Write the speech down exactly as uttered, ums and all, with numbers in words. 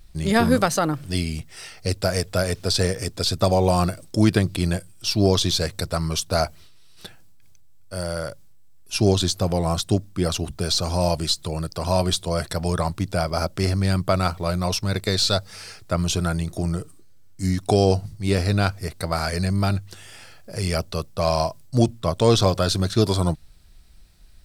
Niin ihan kun, hyvä sana. Niin, että, että, että, se, että se tavallaan kuitenkin suosisi ehkä tämmöistä, ö, suosisi tavallaan Stubbia suhteessa Haavistoon, että Haavistoa ehkä voidaan pitää vähän pehmeämpänä lainausmerkeissä tämmöisenä niin kuin Y K-miehenä, ehkä vähän enemmän, ja tota, mutta toisaalta esimerkiksi Ilta-Sanom